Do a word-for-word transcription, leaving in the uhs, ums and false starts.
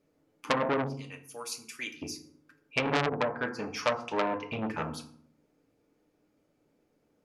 Problems in enforcing treaties. Handle records and trust land incomes.